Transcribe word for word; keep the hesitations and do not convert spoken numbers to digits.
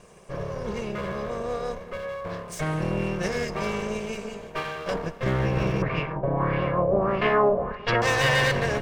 जिंदगी अब तुम